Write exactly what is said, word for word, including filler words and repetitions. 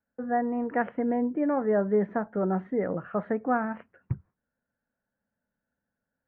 Bydden ni'n gallu mynd i nofio ddydd Sadwrn a Sul achos ei gwallt.